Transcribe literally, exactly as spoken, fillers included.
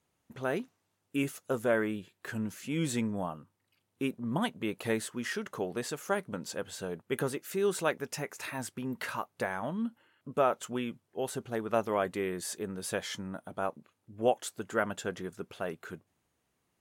play, if a very confusing one. It might be a case we should call this a fragments episode, because it feels like the text has been cut down, but we also play with other ideas in the session about what the dramaturgy of the play could